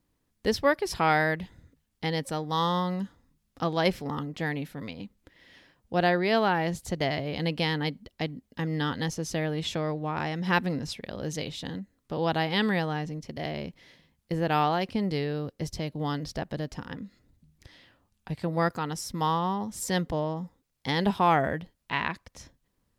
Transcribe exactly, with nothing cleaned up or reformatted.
This work is hard, and it's a long, a lifelong journey for me. What I realized today, and again, I, I, I'm not necessarily sure why I'm having this realization, but what I am realizing today is that all I can do is take one step at a time. I can work on a small, simple, and hard act